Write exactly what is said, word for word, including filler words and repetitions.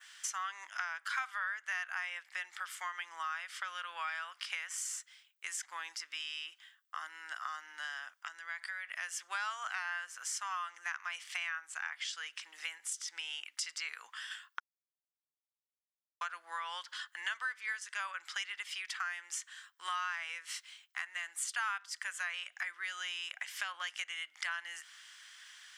Song uh, cover that I have been performing live for a little while, Kiss, is going to be on on the on the record, as well as a song that my fans actually convinced me to do. What a World a number of years ago and played it a few times live and then stopped because I, I really I felt like it had done as